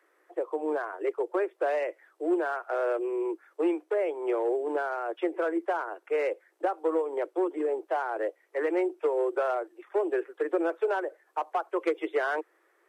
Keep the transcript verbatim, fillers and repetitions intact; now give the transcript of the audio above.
comunale. Ecco, questo è una, um, un impegno, una centralità che da Bologna può diventare elemento da diffondere sul territorio nazionale, a patto che ci sia anche